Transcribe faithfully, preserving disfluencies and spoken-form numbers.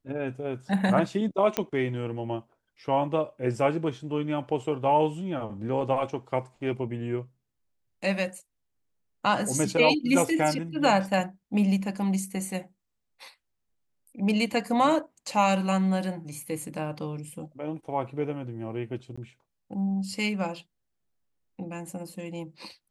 Evet, evet. Ben şeyi daha çok beğeniyorum ama şu anda Eczacıbaşı'nda oynayan pasör daha uzun ya. Bloğa daha çok katkı yapabiliyor. Evet. Aa, O mesela şey biraz listesi çıktı kendini geliştir. zaten. Milli takım listesi. Milli takıma çağrılanların listesi daha doğrusu. Ben onu takip edemedim ya. Orayı kaçırmışım. Hmm, Şey var. Ben sana söyleyeyim.